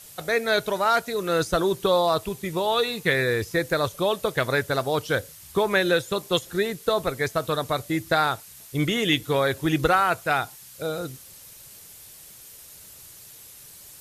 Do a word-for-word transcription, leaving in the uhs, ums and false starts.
Ben trovati, un saluto a tutti voi che siete all'ascolto, che avrete la voce come il sottoscritto, perché è stata una partita in bilico, equilibrata, eh,